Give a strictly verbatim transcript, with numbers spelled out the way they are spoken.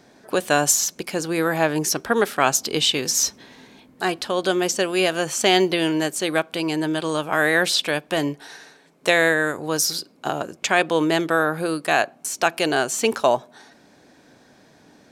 with us because we were having some permafrost issues. I told him, I said, we have a sand dune that's erupting in the middle of our airstrip, and there was a tribal member who got stuck in a sinkhole.